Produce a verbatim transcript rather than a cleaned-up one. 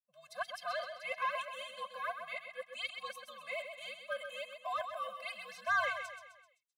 बुझल छल जे आइ ई दुकान में प्रत्येक वस्तु में एक पर एक और पाव के योजना अछि।